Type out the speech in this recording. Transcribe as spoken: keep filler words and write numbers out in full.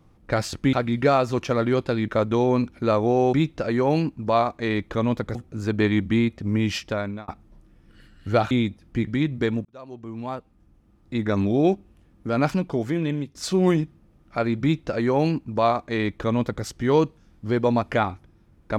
כספי. חגיגה הזאת של עליות הריקדון, לרוב ריבית היום בקרנות הכספיות זה בריבית משתנה. והריבית במוקדם או במועד ייגמרו, ואנחנו קרובים למיצוי הריבית היום בקרנות הכספיות ובמכה.